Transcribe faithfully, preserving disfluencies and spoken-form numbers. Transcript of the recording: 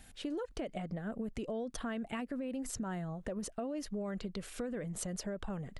She looked at Edna with the old-time aggravating smile that was always warranted to further incense her opponent.